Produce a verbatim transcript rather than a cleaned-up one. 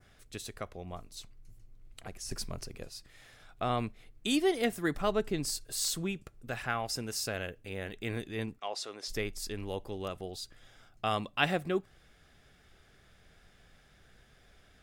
just a couple of months, like six months, I guess. Um, even if the Republicans sweep the House and the Senate, and in, in also in the states in local levels, um, I have no.